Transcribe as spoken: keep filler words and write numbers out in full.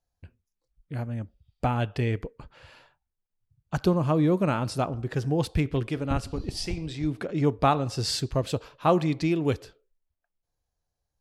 you're having a bad day, but I don't know how you're going to answer that one, because most people give an answer, but it seems you've got, your balance is superb. So how do you deal with